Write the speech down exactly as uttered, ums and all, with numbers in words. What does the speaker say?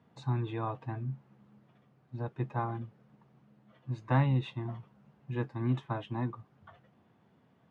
"Co sądzi o tem?" zapytałem. "Zdaje się, że to nic ważnego."